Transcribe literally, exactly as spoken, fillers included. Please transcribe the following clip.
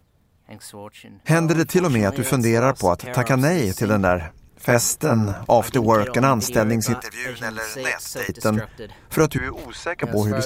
Händer det till och med att du funderar på att tacka nej till den där festen, after work, en anställningsintervjun eller nätdejten för att du är osäker på hur du